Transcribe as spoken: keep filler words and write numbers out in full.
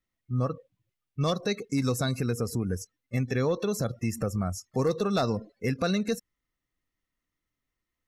Nor Nortec y Los Ángeles Azules, entre otros artistas más. Por otro lado, el palenque